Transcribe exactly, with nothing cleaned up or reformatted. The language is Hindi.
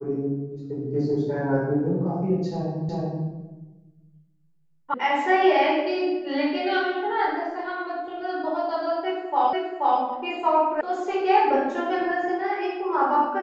बड़ी इस तरीके से उसका एनवायरनमेंट है वो काफी अच्छा है अच्छा है। ऐसा ही है कि लेकिन हमको ना जैसे हम बच्चों के साथ बहुत ज्यादा से सॉफ्ट की सॉफ्ट तो उससे क्या है बच्चों के अंदर से ना एक माँ बाप का